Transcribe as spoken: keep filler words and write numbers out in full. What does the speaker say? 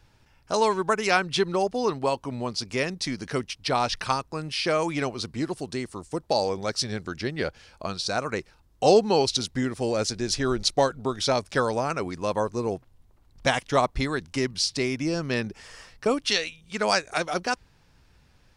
Hello, everybody. I'm Jim Noble, and welcome once again to the Coach Josh Conklin Show. You know, it was a beautiful day for football in Lexington, Virginia on Saturday. Almost as beautiful as it is here in Spartanburg, South Carolina. We love our little backdrop here at Gibbs Stadium. And, Coach, you know, I, I've got